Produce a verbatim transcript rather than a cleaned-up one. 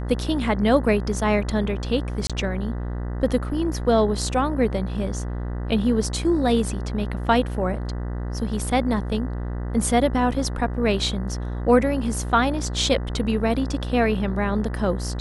The king had no great desire to undertake this journey, but the queen's will was stronger than his, and he was too lazy to make a fight for it. So he said nothing, and set about his preparations, ordering his finest ship to be ready to carry him round the coast.